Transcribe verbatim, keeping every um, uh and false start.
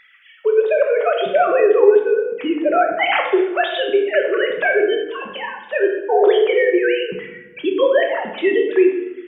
When the Tech Unconscious Family is Alyssa, Keith and I, they asked this question because when they started this podcast, I was only interviewing people that had two to three